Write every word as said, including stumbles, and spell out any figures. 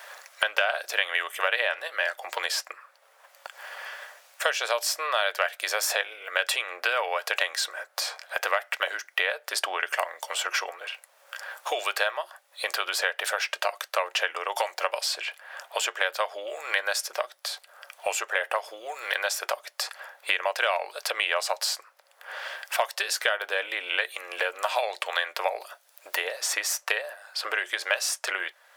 Men der trenger vi jo ikke være enige med komponisten. Førstesatsen er et verk i seg selv med tyngde og ettertenksomhet, etter hvert med hurtighet i store klangkonstruksjoner. Hovedtema, introdusert i første takt av celloer og kontrabasser, og supplert av horn i neste takt, og supplert av horn i neste takt, gir materiale til mye av satsen. Faktisk er det det lille innledende halvtoneintervallet, D, sis, D, som brukes mest til å ut